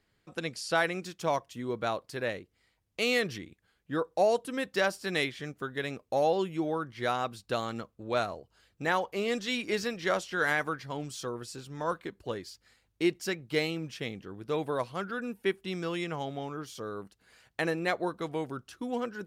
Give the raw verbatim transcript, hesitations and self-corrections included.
Something exciting to talk to you about today. Angie, your ultimate destination for getting all your jobs done well. Now, Angie isn't just your average home services marketplace. It's a game changer with over one hundred fifty million homeowners served and a network of over two hundred